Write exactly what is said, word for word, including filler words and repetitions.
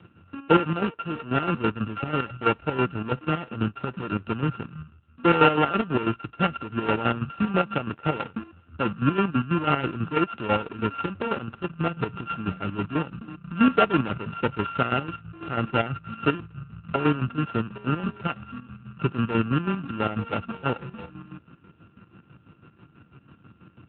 It might take longer than desired for a player to look at and interpret information. There are a lot of ways to test if you're relying too much on the color, but viewing the U I in Grayscale is a simple and quick method to see how you're doing. Use other methods such as size, contrast, shape, orientation, and text to convey meaning beyond just color.